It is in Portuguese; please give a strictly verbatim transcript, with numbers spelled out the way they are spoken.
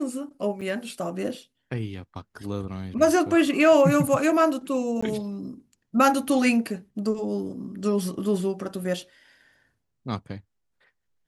ou menos, talvez. Aí, pá, que ladrões, meu Mas eu fogo. depois, eu, eu vou, eu mando-te o, mando-te o link do, do, do Zoo para tu veres. Ok.